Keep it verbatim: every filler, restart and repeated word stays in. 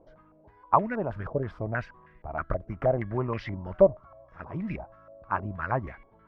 a una de las mejores zonas para practicar el vuelo sin motor, a la India, al Himalaya.